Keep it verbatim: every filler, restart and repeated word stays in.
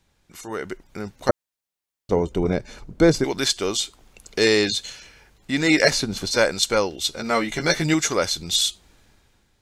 for it a bit, quite as I was doing it. But basically what this does is you need essence for certain spells, and now you can make a neutral essence